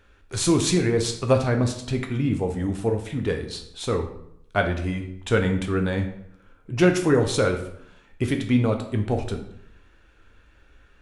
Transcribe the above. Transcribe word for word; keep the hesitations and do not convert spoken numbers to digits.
So serious that I must take leave of you for a few days. So, added he, turning to Renée, judge for yourself, if it be not important.